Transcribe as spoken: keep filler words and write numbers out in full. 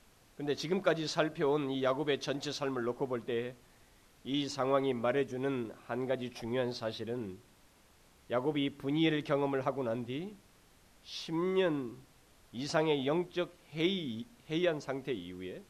근데 지금까지 살펴온 이 야곱의 전체 삶을 놓고 볼 때 이 상황이 말해주는 한 가지 중요한 사실은 야곱이 분이엘 경험을 하고 난 뒤 십 년 이상의 영적 해이, 해이한 상태 이후에